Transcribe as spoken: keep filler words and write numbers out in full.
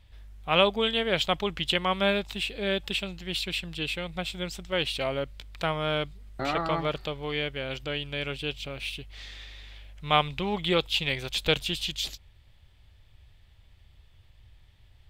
Ale ogólnie wiesz, na pulpicie mamy tyś, tysiąc dwieście osiemdziesiąt na siedemset dwadzieścia, ale tam przekonwertowuję, wiesz, do innej rozdzielczości. Mam długi odcinek za czterdzieści cztery.